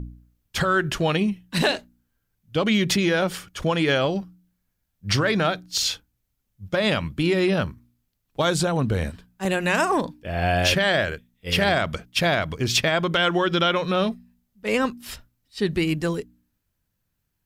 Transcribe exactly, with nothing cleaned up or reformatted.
Turd twenty, W T F twenty L, Dre Nuts, Bam, B A M. Why is that one banned? I don't know. Uh, Chad, yeah. Chab, Chab. Is Chab a bad word that I don't know? Bamf should be deleted.